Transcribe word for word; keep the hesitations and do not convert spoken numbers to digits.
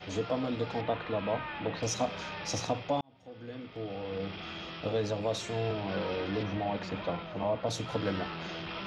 J'ai pas mal de contacts là-bas, donc ça sera, ça sera pas un problème pour euh, réservation, euh, logement, et cetera. On n'aura pas ce problème-là.